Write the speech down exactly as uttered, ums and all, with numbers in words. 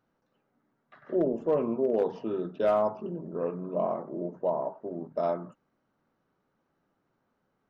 部分弱势家庭仍然无法负担